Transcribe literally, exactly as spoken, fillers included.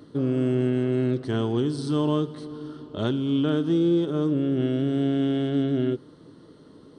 عنك وزرك الذي أنقض